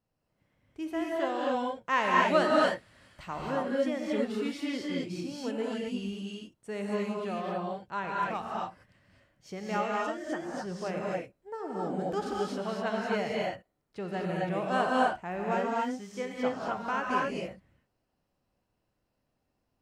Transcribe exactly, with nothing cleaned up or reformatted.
第三种爱问，讨论建筑趋势与新闻的议题。最后一种爱talk，闲聊增长智慧。那我们都什么时候上线？就在每周二台湾时间早上八点。